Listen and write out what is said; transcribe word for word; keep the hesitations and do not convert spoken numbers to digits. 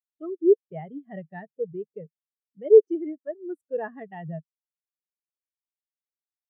تم کی پیاری حرکات کو دیکھ کر میرے چہرے پر مسکراہٹ آ جاتی